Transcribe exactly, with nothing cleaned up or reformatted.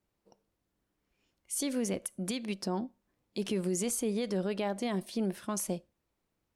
Si vous êtes débutant et que vous essayez de regarder un film français.